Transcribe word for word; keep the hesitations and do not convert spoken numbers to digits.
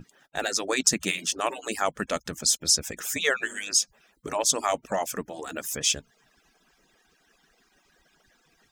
and as a way to gauge not only how productive a specific fee earner is, but also how profitable and efficient.